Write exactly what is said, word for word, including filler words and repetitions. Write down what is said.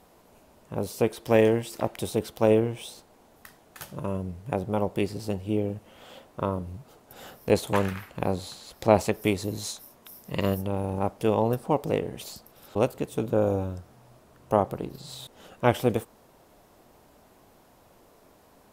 Has six players, up to six players. Um, has metal pieces in here. Um, this one has plastic pieces, and uh, up to only four players. Let's get to the properties. Actually, before